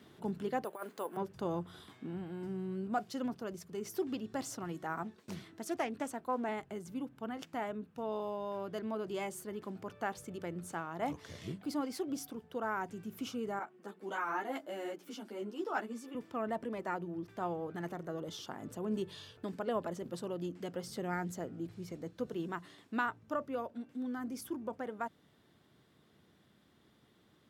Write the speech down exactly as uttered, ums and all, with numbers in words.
complicato quanto molto mm, c'è molto da discutere. Disturbi di personalità, personalità intesa come sviluppo nel tempo del modo di essere, di comportarsi, di pensare. Okay. Qui sono disturbi strutturati, difficili da, da curare, eh, difficili anche da individuare, che si sviluppano nella prima età adulta o nella tarda adolescenza. Quindi non parliamo per esempio solo di depressione o ansia, di cui si è detto prima, ma proprio un, un disturbo pervasivo